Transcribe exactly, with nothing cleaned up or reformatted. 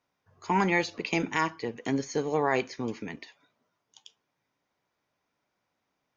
Conyers became active in the civil rights movement.